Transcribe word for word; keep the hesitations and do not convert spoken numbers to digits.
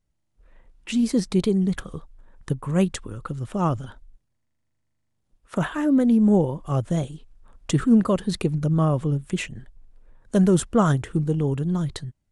Jesus did in little the great work of the Father. For how many more are they, to whom God has given the marvel of vision, than those blind whom the Lord enlightened?